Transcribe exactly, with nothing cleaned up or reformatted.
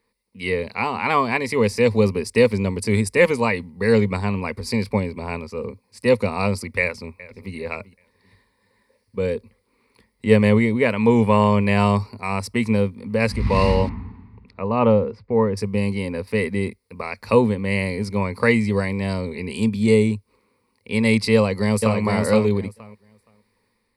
Yeah, I don't, I don't, I didn't see where Seth was, but Steph is number two. His Steph is like barely behind him, like percentage points behind him. So Steph can honestly pass him if he get hot. But yeah, man, we we got to move on now. Uh, speaking of basketball, a lot of sports have been getting affected by COVID. Man, it's going crazy right now in the N B A, N H L, like Graham was talking about earlier with the